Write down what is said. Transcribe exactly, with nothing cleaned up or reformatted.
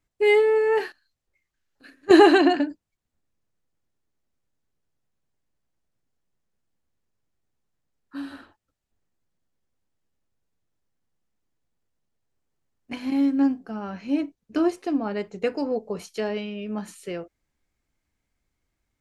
えーえー、なんか、へ、どうしてもあれってデコボコしちゃいますよ。